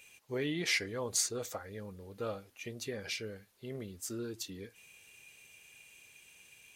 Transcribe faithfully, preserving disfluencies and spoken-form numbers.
唯一使用此反应炉的军舰是伊米兹级。